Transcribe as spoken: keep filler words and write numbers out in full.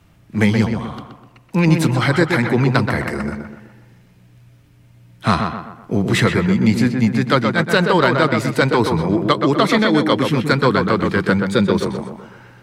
没有啊，因为你怎么还在谈国民党改革呢？啊，我不晓得你你这你这到底那战斗蓝到底是战斗什么？我到我到现在我也搞不清楚战斗蓝到底在战战斗什么。